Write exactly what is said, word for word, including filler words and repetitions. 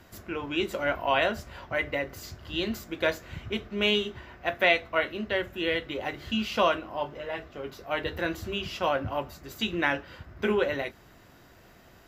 fluids or oils or dead skins, because it may affect or interfere the adhesion of electrodes or the transmission of the signal through electrodes.